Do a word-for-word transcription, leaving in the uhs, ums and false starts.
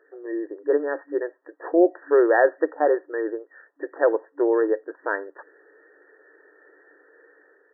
moving, getting our students to talk through as the cat is moving to tell a story at the same time.